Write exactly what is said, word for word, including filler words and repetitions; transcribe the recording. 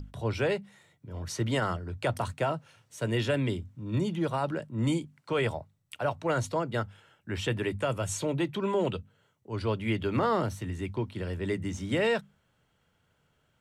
projet. Mais on le sait bien, le cas par cas, ça n'est jamais ni durable ni cohérent. Alors pour l'instant, eh bien, le chef de l'État va sonder tout le monde. Aujourd'hui et demain, c'est les Échos qu'il révélait dès hier.